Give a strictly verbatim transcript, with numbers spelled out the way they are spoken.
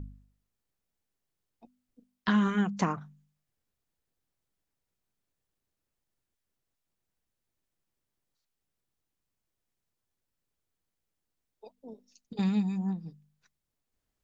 Ah, tá. Hum.